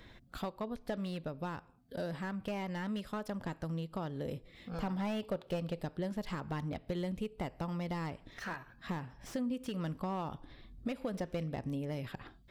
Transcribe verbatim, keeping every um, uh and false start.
เขาก็จะมีแบบว่าเออห้ามแก้นะมีข้อจำกัดตรงนี้ก่อนเลยทำให้กฎเกณฑ์เกี่ยวกับเรื่องสถาบันเนี่ยเป็นเรื่องที่แตะต้องไม่ได้ค่ะค่ะซึ่งที่จริงมันก็ไม่ควรจะเป็นแบบนี้เลยค่ะ